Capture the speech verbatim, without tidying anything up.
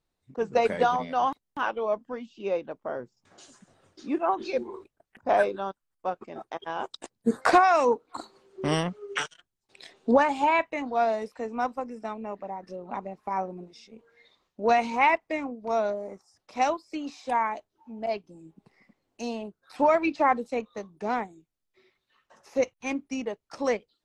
because they okay, don't man. know how to appreciate a person. You don't get paid on the fucking app. Coke. Hmm? What happened was, because motherfuckers don't know, but I do. I've been following this shit. What happened was Kelsey shot Megan, and Tory tried to take the gun to empty the clip.